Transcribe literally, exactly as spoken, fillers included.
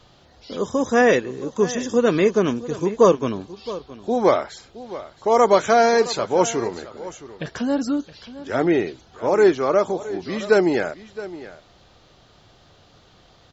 خو خیر، کوشش خودم میکنم که خوب کار کنم. خوب است. کار بخیر شبا شروع میکنم. اقدر زود؟ جمیل، کار اجاره خو خوبیش دمیاد.